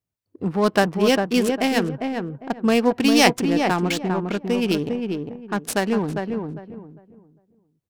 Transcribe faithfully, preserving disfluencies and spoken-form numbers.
Вот ответ, вот ответ из М, М от моего приятеля, тамошнего протоиерея, отца Леонтия.